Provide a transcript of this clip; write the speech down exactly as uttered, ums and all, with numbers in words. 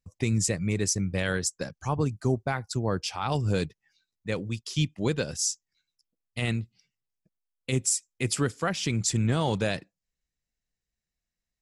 things that made us embarrassed that probably go back to our childhood that we keep with us. And it's it's refreshing to know that